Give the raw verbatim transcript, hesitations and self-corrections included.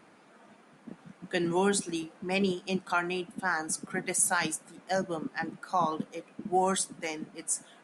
Conversely, many Incarnate fans criticized the album and called it worse than its